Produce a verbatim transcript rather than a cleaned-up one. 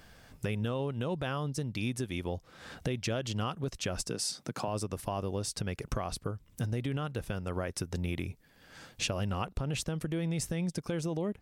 They know no bounds in deeds of evil. They judge not with justice the cause of the fatherless to make it prosper, and they do not defend the rights of the needy. Shall I not punish them for doing these things, declares the Lord?